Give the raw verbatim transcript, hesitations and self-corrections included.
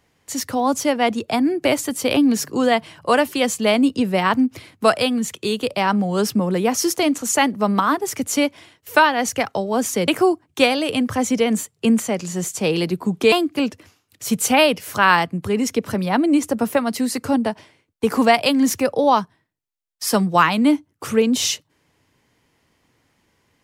kåret til at være de anden bedste til engelsk ud af otteogfirs lande i verden, hvor engelsk ikke er modersmålet. Jeg synes, det er interessant, hvor meget det skal til, før der skal oversætte. Det kunne gælde en præsidents indsættelsestale. Det kunne gælde enkelt citat fra den britiske premierminister på femogtyve sekunder. Det kunne være engelske ord som whine, cringe,